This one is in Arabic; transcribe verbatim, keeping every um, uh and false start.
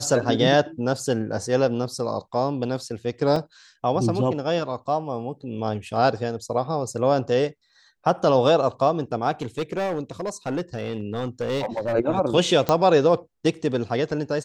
نفس الحاجات، نفس الأسئلة بنفس الأرقام بنفس الفكرة. أو مثلا ممكن بالظبط. نغير أرقام أو ممكن، ما مش عارف يعني بصراحة. بس لو أنت إيه، حتى لو غير أرقام أنت معاك الفكرة وأنت خلاص حلتها، يعني إن هو أنت إيه، هو ما غيرش. بتخش يعتبر يا دوبك تكتب الحاجات اللي أنت عايز